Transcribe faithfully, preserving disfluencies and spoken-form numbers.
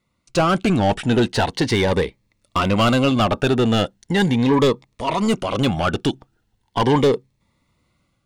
Starting ഓപ്ഷനുകൾ ചർച്ച ചെയ്യാതെ അനുമാനങ്ങൾ നടത്തരുതെന്ന് ഞാൻ നിങ്ങളോട് പറഞ്ഞു പറഞ്ഞു മടുത്തു. അതുകൊണ്ട്